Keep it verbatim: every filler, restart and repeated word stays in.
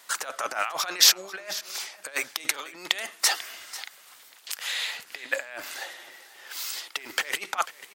Der hat dann auch eine Schule äh, gegründet, den, äh, den Peripatetos